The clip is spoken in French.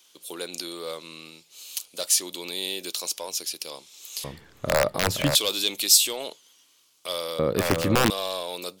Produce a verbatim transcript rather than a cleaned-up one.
de problèmes de, euh, d'accès aux données, de transparence, et cetera. Euh, ensuite, sur la deuxième question, euh, effectivement, on a, on a